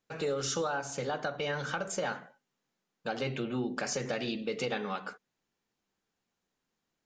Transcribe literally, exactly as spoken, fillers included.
Parte osoa zelatapean jartzea? Galdetu du kazetari beteranoak.